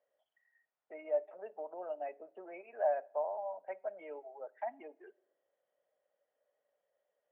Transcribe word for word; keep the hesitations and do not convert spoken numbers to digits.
Thì uh, trong cái cuộc đua lần này tôi chú ý là có thấy có nhiều khá nhiều